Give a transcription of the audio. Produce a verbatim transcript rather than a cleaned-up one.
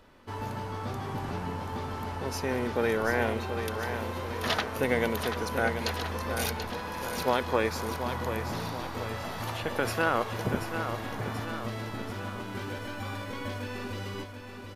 I don't see anybody around. I think I'm gonna take this back. I'm gonna take this back. It's my place. It's my place. It's my place. Check this out. Check this out.